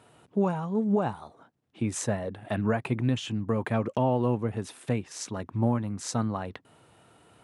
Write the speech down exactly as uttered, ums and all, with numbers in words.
"Well, well," he said, and recognition broke out all over his face like morning sunlight.